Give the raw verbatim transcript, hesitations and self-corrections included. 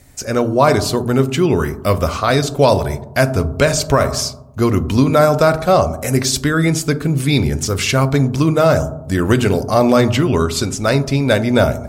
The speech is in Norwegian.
and a wide assortment of jewelry of the highest quality at the best price. Go to Blue Nile dot com and experience the convenience of shopping Blue Nile, the original online jeweler since nineteen ninety-nine.